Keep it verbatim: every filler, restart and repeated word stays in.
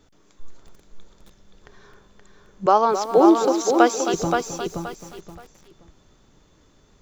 баланс бонусов спасибо